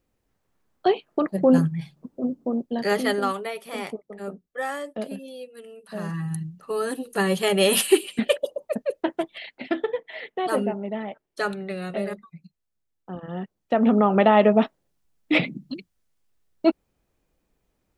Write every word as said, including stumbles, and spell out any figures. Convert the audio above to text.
เอ้ยคุณคุณเคยฟังไหมคุณคุณรักแล้วฉันร้อที่ต้องงได้แค่คุณคุณคุณกับคุณรักเออที่มันเออผ่านพ้นไปแค่นี้ น่าจจะจำไม่ได้ำจำเนื้อเออไม่ได้อ่าจำทำนองไม่ได้ด้วยปะ